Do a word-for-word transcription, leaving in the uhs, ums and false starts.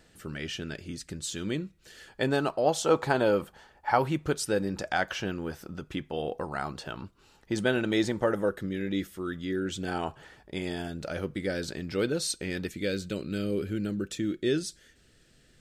information that he's consuming. And then also kind of how he puts that into action with the people around him. He's been an amazing part of our community for years now, and I hope you guys enjoy this. And if you guys don't know who number two is,